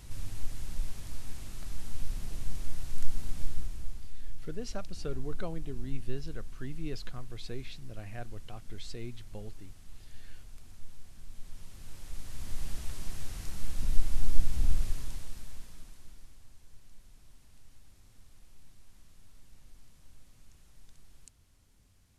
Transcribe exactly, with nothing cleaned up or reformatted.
For this episode, we're going to revisit a previous conversation that I had with Doctor Sage Bolte.